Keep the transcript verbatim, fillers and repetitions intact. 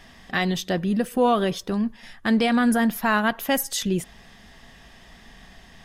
Eine stabile Vorrichtung, an der man sein Fahrrad festschließt.